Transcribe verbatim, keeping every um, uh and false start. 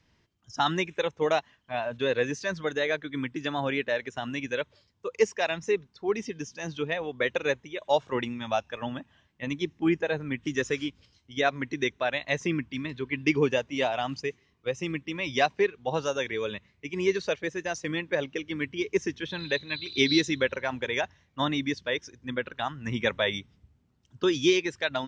सामने की तरफ थोड़ा जो है रेजिस्टेंस बढ़ जाएगा क्योंकि मिट्टी जमा हो रही है टायर के सामने की तरफ, तो इस कारण से थोड़ी सी डिस्टेंस जो है वो बेटर रहती है ऑफ रोडिंग में बात कर रहा हूँ मैं। यानी कि पूरी तरह से मिट्टी, जैसे कि ये आप मिट्टी देख पा रहे हैं, ऐसी मिट्टी में जो कि डिग हो जाती है आराम से, वैसी मिट्टी में, या फिर बहुत ज़्यादा ग्रेवल है। लेकिन ये जो सरफेस है जहाँ सीमेंट पे हल्की हल्की मिट्टी है, इस सिचुएशन में डेफिनेटली एबीएस ही बेटर काम करेगा, नॉन एबीएस बाइक्स इतने बेटर काम नहीं कर पाएगी। तो ये एक इसका डाउन